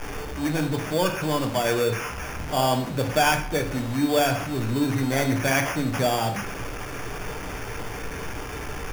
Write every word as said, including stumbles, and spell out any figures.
even before coronavirus, um, the fact that the U S was losing manufacturing jobs